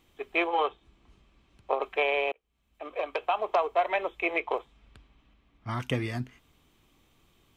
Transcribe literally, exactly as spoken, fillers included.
positivos porque em- empezamos a usar menos químicos. Ah, qué bien.